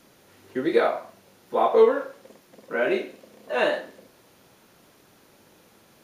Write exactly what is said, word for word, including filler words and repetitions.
Here we go. Flop over. Ready? And